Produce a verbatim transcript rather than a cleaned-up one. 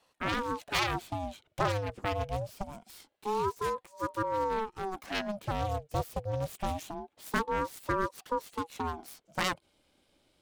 These policies drive running incidents. Do you think that the role and the commentary of this administration signals to its constituents that